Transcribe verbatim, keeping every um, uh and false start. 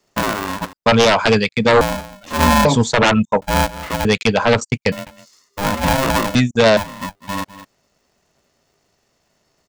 او حاجه زي كده، خصوص سبع المقاومه زي كده، حاجه في السكه دي.